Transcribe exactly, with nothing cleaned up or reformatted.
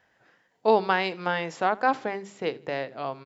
Oh, my my Saraka friend said that um